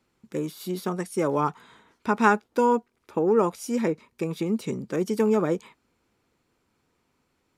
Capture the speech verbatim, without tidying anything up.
秘書桑德斯又話，帕帕多普洛斯係競選團隊之中一位